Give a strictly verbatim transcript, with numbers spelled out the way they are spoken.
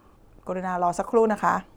กรุณารอสักครู่นะคะ